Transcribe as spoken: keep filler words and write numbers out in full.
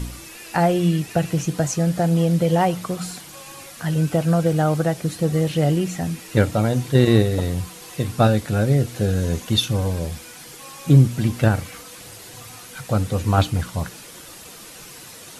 Hay participación también de laicos al interno de la obra que ustedes realizan. Ciertamente el padre Claret eh, quiso implicar a cuantos más mejor.